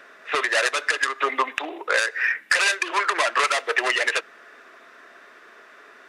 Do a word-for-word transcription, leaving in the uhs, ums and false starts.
So the Jareba Kajutundum too, currently Hunduma, draw up, but the way